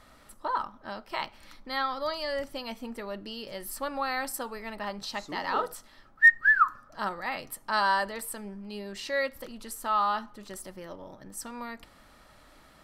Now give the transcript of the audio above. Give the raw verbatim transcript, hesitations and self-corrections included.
Wow, okay. Now, the only other thing I think there would be is swimwear, so we're going to go ahead and check Super. that out. All right. Uh, there's some new shirts that you just saw. They're just available in the swimwear.